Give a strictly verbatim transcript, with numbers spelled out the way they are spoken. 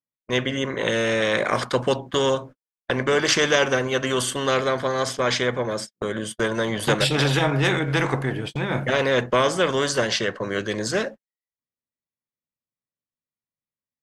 Ne bileyim eee ahtapottu. Hani böyle şeylerden ya da yosunlardan falan asla şey yapamaz. Böyle üzerinden yüzemez. Kaçıracağım diye ödleri kopuyor diyorsun değil mi? Yani evet bazıları da o yüzden şey yapamıyor denize.